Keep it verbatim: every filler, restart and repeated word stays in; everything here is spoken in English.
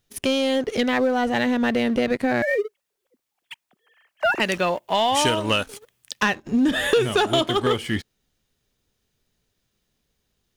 scanned and I realized I didn't have my damn debit card. I had to go all. Should have left. I no, so, with the groceries.